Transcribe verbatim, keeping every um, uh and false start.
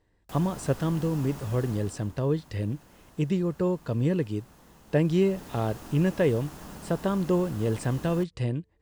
ᱟᱢᱟᱜ ᱥᱟᱛᱟᱢ ᱫᱚ ᱢᱤᱫ ᱦᱚᱲ ᱧᱮᱞᱥᱟᱢᱴᱟᱣᱤᱡ ᱴᱷᱮᱱ ᱤᱫᱤ ᱚᱴᱚ ᱠᱟᱹᱢᱤᱭ ᱞᱟᱹᱜᱤᱫ ᱛᱟᱸᱜᱤᱭ ᱟᱨ ᱤᱱᱟᱹ ᱛᱟᱭᱚᱢ ᱥᱟᱛᱟᱢ ᱫᱚ ᱧᱮᱞᱥᱟᱢᱴᱟᱣᱤᱡ ᱴᱷᱮᱱ